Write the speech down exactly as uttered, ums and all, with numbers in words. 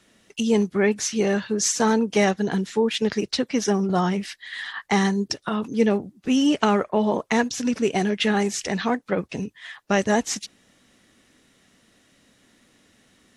Ian Briggs here, whose son Gavin unfortunately took his own life. And, um, you know, we are all absolutely energized and heartbroken by that situation.